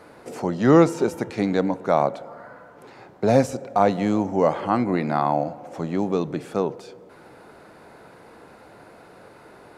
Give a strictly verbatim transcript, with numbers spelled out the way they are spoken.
For yours is the kingdom of God. Blessed are you who are hungry now, for you will be filled.